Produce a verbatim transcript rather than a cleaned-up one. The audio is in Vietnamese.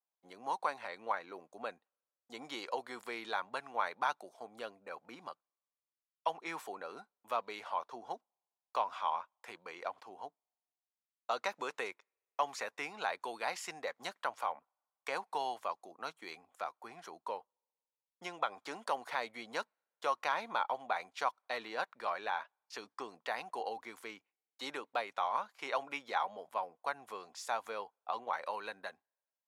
những mối quan hệ ngoài luồng của mình. Những gì Ogilvy làm bên ngoài ba cuộc hôn nhân đều bí mật. Ông yêu phụ nữ và bị họ thu hút, còn họ thì bị ông thu hút. Ở các bữa tiệc, ông sẽ tiến lại cô gái xinh đẹp nhất trong phòng, kéo cô vào cuộc nói chuyện và quyến rũ cô. Nhưng bằng chứng công khai duy nhất cho cái mà ông bạn George Eliot gọi là sự cường tráng của Ogilvy chỉ được bày tỏ khi ông đi dạo một vòng quanh vườn Savile ở ngoại ô London.